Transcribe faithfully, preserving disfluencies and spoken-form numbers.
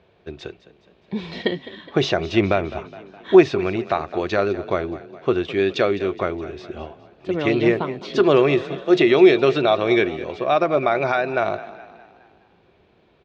认真，会想尽办法。为什么你打国家这个怪物，或者觉得教育这个怪物的时候，你天天这么容易，而且永远都是拿同一个理由说啊，他们蛮憨呐。